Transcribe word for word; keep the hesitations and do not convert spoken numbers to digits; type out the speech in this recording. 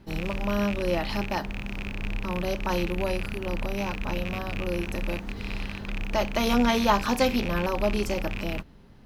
นี้มากๆเลยอะถ้าแบบเราได้ไปด้วยคือเราก็อยากไปมากเลยแต่แบบแต่แต่ยังไงอยากเข้าใจผิดนะเราก็ดีใจกับแก